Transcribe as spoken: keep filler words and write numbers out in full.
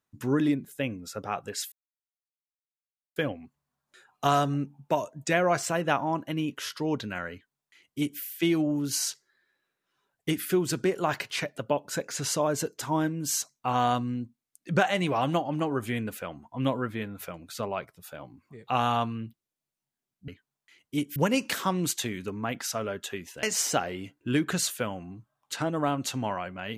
brilliant things about this film. Um, but dare I say, there aren't any extraordinary. It feels, it feels a bit like a check the box exercise at times. Um, but anyway, I'm not, I'm not reviewing the film. I'm not reviewing the film because I like the film. Yeah. Um, it, when it comes to the Make Solo two thing, let's say Lucasfilm turn around tomorrow, mate,